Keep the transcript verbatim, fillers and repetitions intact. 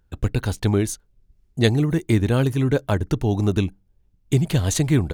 പ്പെട്ട കസ്റ്റമേഴ്സ് ഞങ്ങളുടെ എതിരാളികളുടെ അടുത്ത് പോകുന്നതിൽ എനിക്ക് ആശങ്കയുണ്ട്.